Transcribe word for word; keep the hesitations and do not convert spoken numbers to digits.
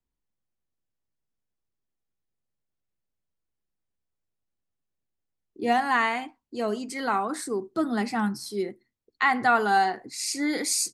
原来有一只老鼠蹦了上去，按到了失失